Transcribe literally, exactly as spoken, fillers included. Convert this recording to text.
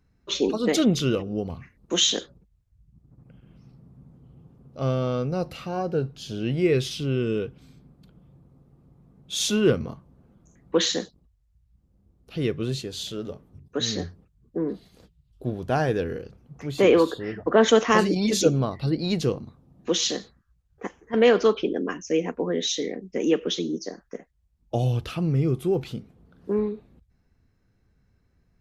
他是政治人物吗？不是。呃，那他的职业是诗人吗？不是。他也不是写诗的。不是。嗯，嗯，古代的人不写对我诗的，我刚说他他是医自己生吗？他是医者吗？不是，他他没有作品的嘛，所以他不会是诗人，对，也不是译者，对。哦，他没有作品。嗯，